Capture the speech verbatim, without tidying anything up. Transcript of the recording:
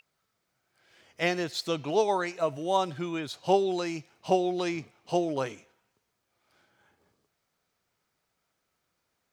And it's the glory of one who is holy, holy, holy.